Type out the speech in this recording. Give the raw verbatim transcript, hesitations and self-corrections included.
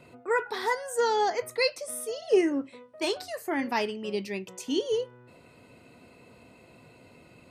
Rapunzel, it's great to see you. Thank you for inviting me to drink tea.